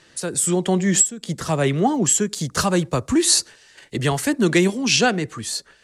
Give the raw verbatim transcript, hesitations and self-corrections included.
Ça, sous-entendu, ceux qui travaillent moins ou ceux qui travaillent pas plus, eh bien en fait ne gagneront jamais plus.